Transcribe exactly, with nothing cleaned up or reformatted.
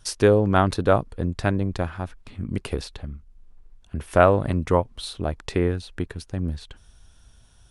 still mounted up, intending to have him kissed him, and fell in drops like tears because they missed him.